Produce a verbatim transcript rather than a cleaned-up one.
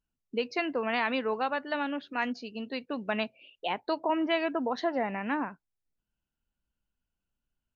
দেখছেন তো, মানে আমি রোগা পাতলা মানুষ মানছি, কিন্তু একটু মানে এত কম জায়গায় তো বসা যায় না না।